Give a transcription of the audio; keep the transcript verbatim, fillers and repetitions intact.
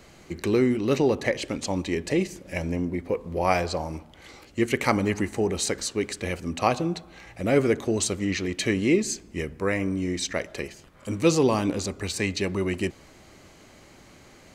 We glue little attachments onto your teeth and then we put wires on. You have to come in every four to six weeks to have them tightened, and over the course of usually two years, you have brand new straight teeth. Invisalign is a procedure where we get